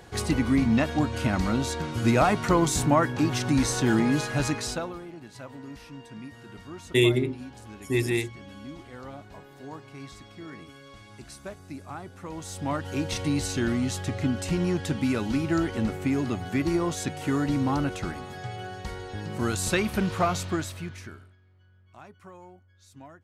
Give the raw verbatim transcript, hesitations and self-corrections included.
sixty degree network cameras, the iPro Smart H D series has accelerated its evolution to meet the diversified sí, needs that sí, exist sí. in the new era of four K security. Expect the iPro Smart H D series to continue to be a leader in the field of video security monitoring. For a safe and prosperous future, iPro Smart